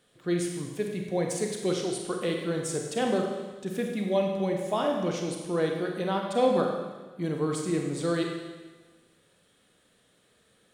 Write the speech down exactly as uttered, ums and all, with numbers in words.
increased from fifty point six bushels per acre in September to fifty-one point five bushels per acre in October. University of Missouri